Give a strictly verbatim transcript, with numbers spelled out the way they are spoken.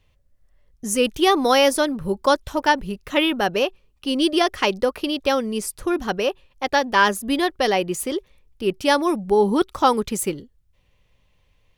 যেতিয়া মই এজন ভোকত থকা ভিক্ষাৰীৰ বাবে কিনি দিয়া খাদ্যখিনি তেওঁ নিষ্ঠুৰভাৱে এটা ডাষ্টবিনত পেলাই দিছিল তেতিয়া মোৰ বহুত খং উঠিছিল।